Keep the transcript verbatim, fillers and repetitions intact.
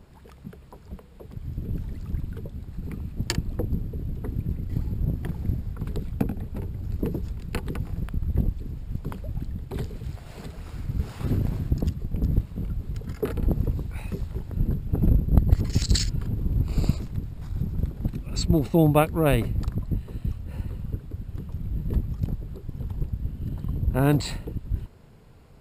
Small thornback ray, and